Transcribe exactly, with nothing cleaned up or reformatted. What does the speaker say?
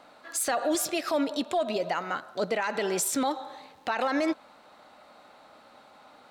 Sa uspjehom i pobjedama odradili smo parlament